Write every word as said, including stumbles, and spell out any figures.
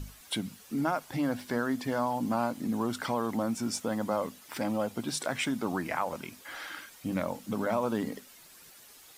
to not paint a fairy tale, not in you know, rose-colored lenses thing about family life, but just actually the reality. You know, the reality